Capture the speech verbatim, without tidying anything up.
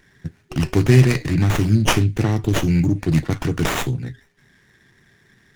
Il potere rimase incentrato su un gruppo di quattro persone.